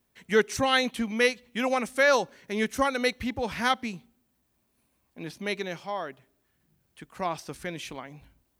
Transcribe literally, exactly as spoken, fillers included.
You're trying to make, you don't want to fail, and you're trying to make people happy. And it's making it hard to cross the finish line.